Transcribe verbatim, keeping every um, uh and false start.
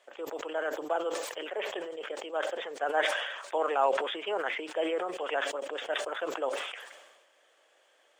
El Partido Popular ha tumbado el resto de iniciativas presentadas por la oposición. Así cayeron pues las propuestas, por ejemplo,